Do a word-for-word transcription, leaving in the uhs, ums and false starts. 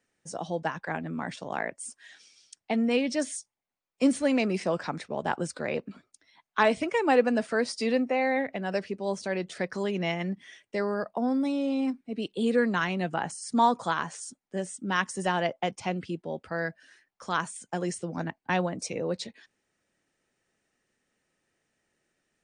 a whole background in martial arts. And they just instantly made me feel comfortable. That was great. I think I might have been the first student there, and other people started trickling in. There were only maybe eight or nine of us, small class. This maxes out at, at ten people per class, at least the one I went to, which